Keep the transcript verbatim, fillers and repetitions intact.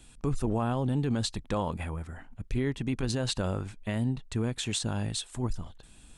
Both the wild and domestic dog, however, appear to be possessed of and to exercise forethought.